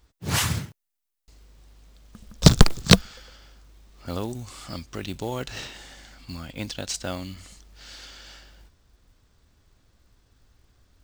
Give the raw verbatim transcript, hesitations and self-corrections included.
Hello, I'm pretty bored. My internet's down.